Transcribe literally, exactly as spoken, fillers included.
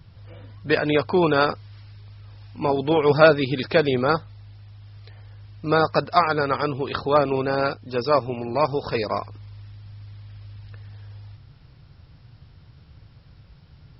بأن يكون موضوع هذه الكلمة ما قد أعلن عنه إخواننا جزاهم الله خيرا.